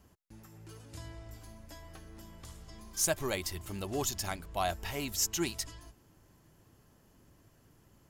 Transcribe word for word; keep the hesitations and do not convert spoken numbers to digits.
Separated from the water tank by a paved street,